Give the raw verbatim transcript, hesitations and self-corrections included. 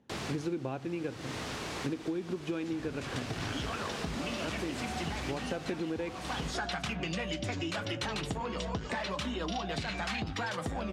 किसी से कोई बात ही नहीं करता, मैंने कोई ग्रुप ज्वाइन नहीं कर रखा है। व्हाट्सएप पे जो मेरा एक